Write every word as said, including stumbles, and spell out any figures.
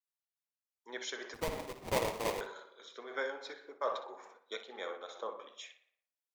nieprzewidywalnych, zdumiewających wypadków, jakie miały nastąpić